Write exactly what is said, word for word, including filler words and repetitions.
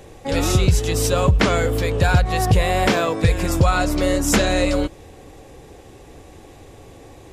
Yeah, she's just so perfect, I just can't help it. Cause wise men say